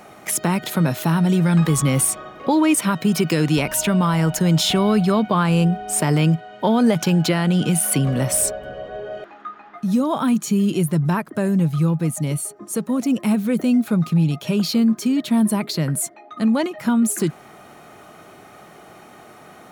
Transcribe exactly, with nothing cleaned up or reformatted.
Expect from a family-run business, always happy to go the extra mile to ensure your buying, selling, or letting journey is seamless. Your I T is the backbone of your business, supporting everything from communication to transactions. And when it comes to